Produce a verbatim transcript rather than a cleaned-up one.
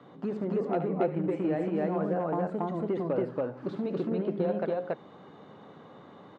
किस में अभी वैकेंसी आई नौ हजार पाँच सौ चौंतीस पर, उसमें कितने क्या क्या